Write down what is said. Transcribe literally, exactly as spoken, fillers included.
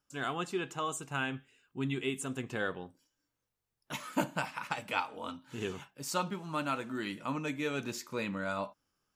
I want you to tell us a time when you ate something terrible. I got one. Ew. Some people might not agree. I'm going to give a disclaimer out.